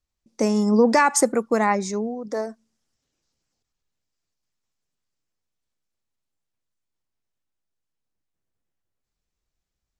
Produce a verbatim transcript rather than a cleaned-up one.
Tem lugar para você procurar ajuda.